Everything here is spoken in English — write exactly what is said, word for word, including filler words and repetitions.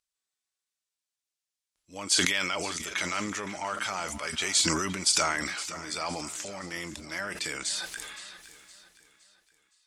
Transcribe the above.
Once again, that was the Conundrum Archive by Jason Rubinstein from his album Four Named Narratives.